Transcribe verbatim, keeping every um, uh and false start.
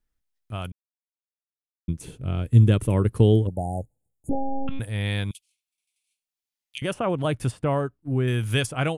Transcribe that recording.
uh, uh, in-depth article about, and I guess I would like to start with this. I don't